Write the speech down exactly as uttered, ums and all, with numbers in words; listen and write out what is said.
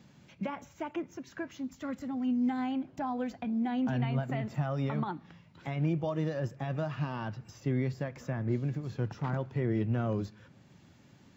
That second subscription starts at only nine dollars and ninety-nine cents a month. Anybody that has ever had SiriusXM, even if it was for a trial period, knows